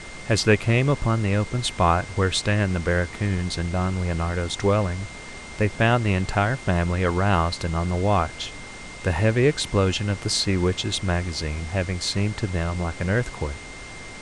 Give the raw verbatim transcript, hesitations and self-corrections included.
As they came upon the open spot where stand the barracoons and Don Leonardo's dwelling, they found the entire family aroused and on the watch, the heavy explosion of the Sea Witch's magazine having seemed to them like an earthquake.